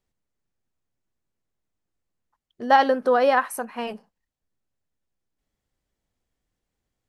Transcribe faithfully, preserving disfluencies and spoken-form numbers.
لا، الانطوائية احسن حاجة.